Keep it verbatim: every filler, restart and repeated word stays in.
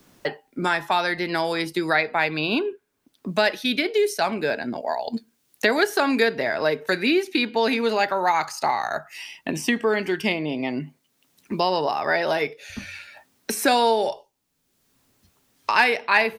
My father didn't always do right by me, but he did do some good in the world. There was some good there. Like, for these people, he was like a rock star and super entertaining and blah, blah, blah, right? Like, so I I